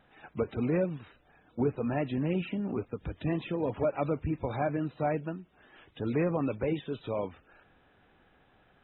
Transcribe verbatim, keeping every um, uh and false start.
But to live with imagination, with the potential of what other people have inside them, to live on the basis of